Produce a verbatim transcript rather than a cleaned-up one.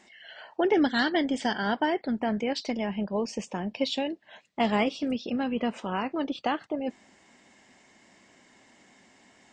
Und im Rahmen dieser Arbeit, und an der Stelle auch ein großes Dankeschön, erreichen mich immer wieder Fragen und ich dachte mir,